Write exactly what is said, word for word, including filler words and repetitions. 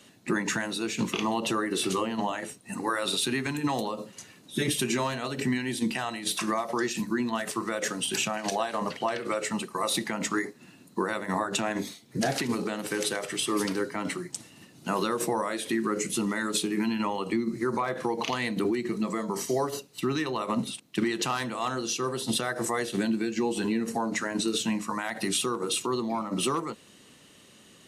during transition from military to civilian life. And whereas the City of Indianola seeks to join other communities and counties through Operation Green Light for Veterans to shine a light on the plight of veterans across the country who are having a hard time connecting with benefits after serving their country. Now, therefore, I, Steve Richardson, Mayor of the City of Indianola, do hereby proclaim the week of November fourth through the eleventh to be a time to honor the service and sacrifice of individuals in uniform transitioning from active service. Furthermore, an observance